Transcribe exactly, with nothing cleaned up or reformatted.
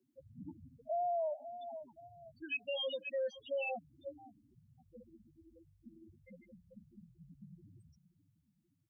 Should go on the first call.